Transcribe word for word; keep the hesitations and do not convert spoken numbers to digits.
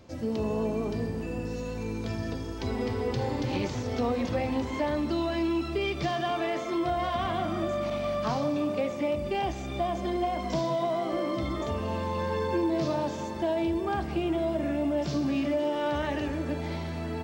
Estoy pensando en ti cada vez más, aunque sé que estás lejos. Me basta imaginarme tu mirar